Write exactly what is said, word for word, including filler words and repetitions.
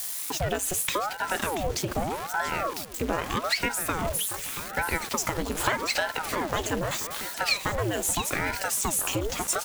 Ich würde das aber ermutigen, über Chefs wirklich das damit gefragt, weitermacht. Spannend ist, dass das Kind tatsächlich